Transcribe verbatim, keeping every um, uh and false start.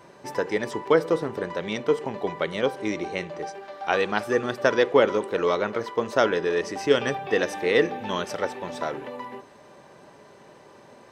Esta tiene supuestos enfrentamientos con compañeros y dirigentes, además de no estar de acuerdo que lo hagan responsable de decisiones de las que él no es responsable.